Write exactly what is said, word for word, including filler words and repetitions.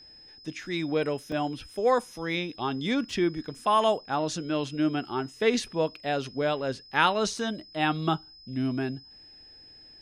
the Tree Widow films for free on YouTube. You can follow Allison Mills Newman on Facebook as well as Allison M. Newman.